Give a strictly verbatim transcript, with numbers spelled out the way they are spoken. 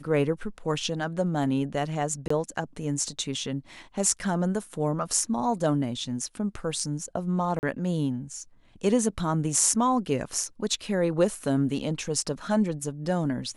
greater proportion of the money that has built up the institution has come in the form of small donations from persons of moderate means. It is upon these small gifts, which carry with them the interest of hundreds of donors,